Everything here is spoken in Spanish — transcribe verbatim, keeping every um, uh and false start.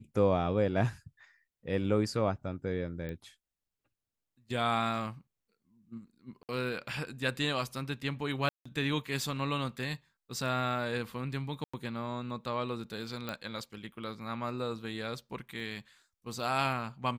a Vela. Él lo hizo bastante bien, de hecho. Ya, eh, ya tiene bastante tiempo. Igual te digo que eso no lo noté. O sea, eh, fue un tiempo como que no notaba los detalles en la, en las películas. Nada más las veías porque, pues, ah,